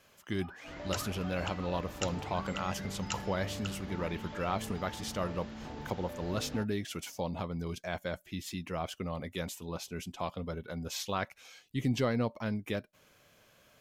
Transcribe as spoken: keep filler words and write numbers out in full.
good listeners in there having a lot of fun talking, asking some questions as we get ready for drafts. And we've actually started up a couple of the listener leagues, so it's fun having those F F P C drafts going on against the listeners and talking about it in the Slack. You can join up and get